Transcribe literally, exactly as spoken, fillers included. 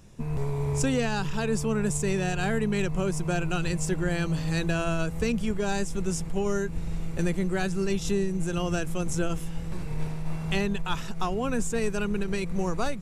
So yeah, I just wanted to say that. I already made a post about it on Instagram, and uh, thank you guys for the support and the congratulations and all that fun stuff. And I, I want to say that I'm going to make more bike